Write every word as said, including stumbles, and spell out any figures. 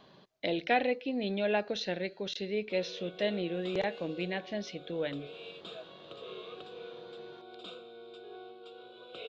Elkarrekin inolako zerikusirik ez zuten irudiak konbinatzen zituen.